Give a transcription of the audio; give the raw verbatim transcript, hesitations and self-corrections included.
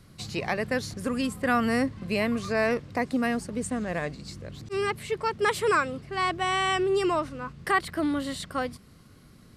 Ale też z drugiej strony wiem, że ptaki mają sobie same radzić też. Na przykład nasionami, chlebem nie można. Kaczkom może szkodzić.